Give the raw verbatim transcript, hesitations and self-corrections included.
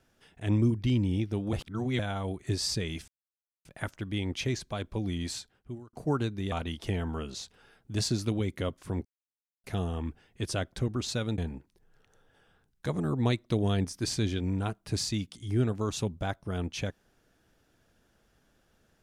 and Mudini, the Weirwiao, is safe after being chased by police who recorded the body cameras. This is the Wake Up from Com. It's October seventh. Governor Mike DeWine's decision not to seek universal background check